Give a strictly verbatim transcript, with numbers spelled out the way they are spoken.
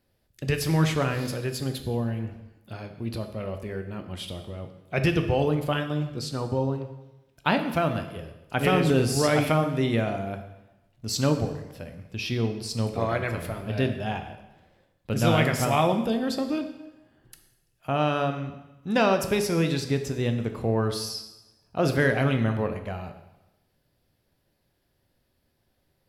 I did some more shrines. I did some exploring. Uh, we talked about it off the air. Not much to talk about. I did the bowling finally, the snow bowling. I haven't found that yet. I it found this. Right. I found the uh, the snowboarding thing, the Shield snowboarding. Oh, I never thing. found that. I did that. But is no, it like a slalom thing or something? Um, no, it's basically just get to the end of the course. I was very. I don't even remember what I got.